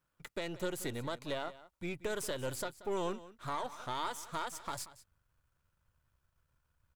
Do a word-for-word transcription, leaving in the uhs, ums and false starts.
black panther सिनेमांतल्या Peter सेलर्साक पळोवन हांव हांस हांस हांस